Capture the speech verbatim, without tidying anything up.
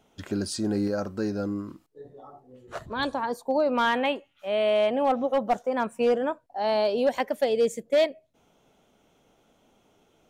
kala siinay ardaydan maanta waxaan iskugu imaanay ee nin walba wuxuu bartay inaan fiirino ee iyo waxa ka faa'iideysateen